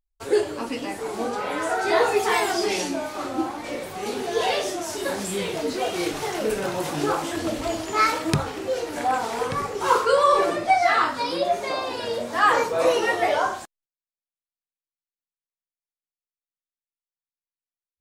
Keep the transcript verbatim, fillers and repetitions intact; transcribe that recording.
I think they're gorgeous. Oh, cool! Dad,